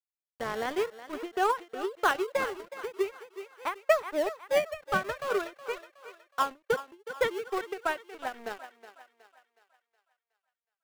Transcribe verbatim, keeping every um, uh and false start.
দালালের খুঁজে দেওয়া এই বাড়িটার মধ্যে একটা হোম থিয়েটার বানানো রয়েছে। আমি তো বিশ্বাসই করতে পারছিলাম না।